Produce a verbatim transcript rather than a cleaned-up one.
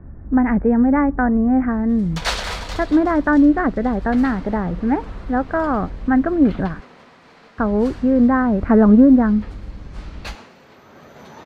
มันอาจจะยังไม่ได้ตอนนี้ไงทันถ้าไม่ได้ตอนนี้ก็อาจจะได้ตอนหน้าก็ได้ใช่ไหมแล้วก็มันก็มีอีกล่ะเขายื่นได้ทันลองยื่นยัง